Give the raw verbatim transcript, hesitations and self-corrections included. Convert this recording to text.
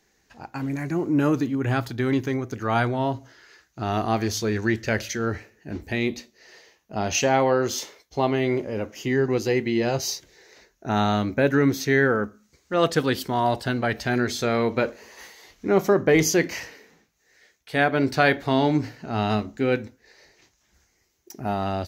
I mean, I don't know that you would have to do anything with the drywall. Uh, obviously, retexture and paint. Uh, showers, plumbing, it appeared was A B S. Um, bedrooms here are relatively small, ten by ten or so, but you know, for a basic cabin type home, uh, good uh,